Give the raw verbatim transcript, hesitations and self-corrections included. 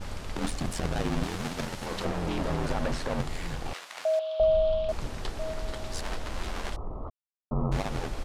Pustiť sa dajú potom výboru za beskom.